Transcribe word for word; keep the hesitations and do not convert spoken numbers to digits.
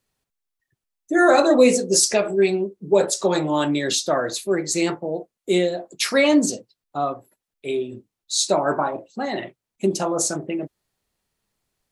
There are other ways of discovering what's going on near stars. For example, a transit of a star by a planet can tell us something about